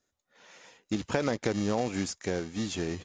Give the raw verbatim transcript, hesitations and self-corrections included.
Ils prennent un camion jusqu'à Viger.